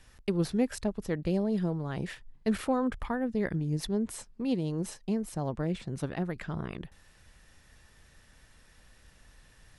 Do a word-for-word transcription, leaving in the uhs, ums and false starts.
It was mixed up with their daily home life and formed part of their amusements, meetings, and celebrations of every kind.